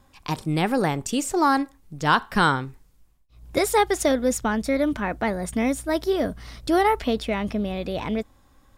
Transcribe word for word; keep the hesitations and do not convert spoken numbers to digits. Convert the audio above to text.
at neverland tea salon dot com. This episode was sponsored in part by listeners like you. Join our Patreon community and